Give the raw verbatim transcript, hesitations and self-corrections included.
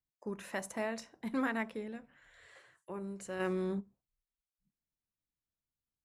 gut festhält in meiner Kehle und, ähm